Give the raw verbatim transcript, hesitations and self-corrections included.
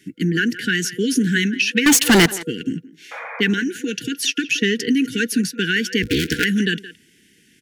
im Landkreis Rosenheim schwerst verletzt worden. Der Mann fuhr trotz Stoppschild in den Kreuzungsbereich der B dreihundert